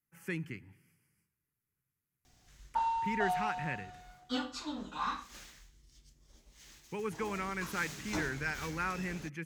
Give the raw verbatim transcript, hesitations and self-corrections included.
thinking. Peter's hot-headed. What was going on inside Peter that allowed him to just